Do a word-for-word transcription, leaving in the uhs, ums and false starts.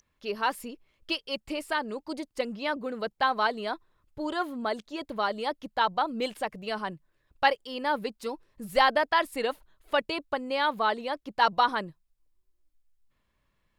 ਕਿਹਾ ਸੀ ਕੀ ਇੱਥੇ ਸਾਨੂੰ ਕੁੱਝ ਚੰਗੀਆਂ ਗੁਣਵੱਤਾ ਵਾਲੀਆਂ ਪੂਰਵ ਮਲਕੀਅਤ ਵਾਲੀਆਂ ਕਿਤਾਬਾਂ ਮਿਲ ਸਕਦੀਆਂ ਹਨ, ਪਰ ਇਹਨਾਂ ਵਿੱਚੋਂ ਜ਼ਿਆਦਾਤਰ ਸਿਰਫ਼ ਫਟੇ ਪੰਨਿਆਂ ਵਾਲੀਆਂ ਕਿਤਾਬਾਂ ਹਨ।